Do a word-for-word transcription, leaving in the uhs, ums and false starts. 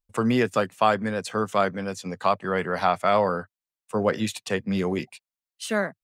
For me, it's like five minutes, her five minutes, and the copywriter a half hour for what used to take me a week. Sure.